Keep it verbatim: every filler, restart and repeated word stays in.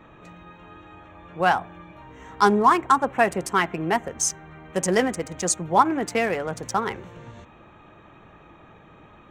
Well, unlike other prototyping methods that are limited to just one material at a time,